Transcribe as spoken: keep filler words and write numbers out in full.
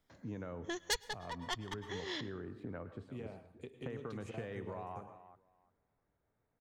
you know, um, the original series, you know, just yeah, it, it paper mache exactly rock. Like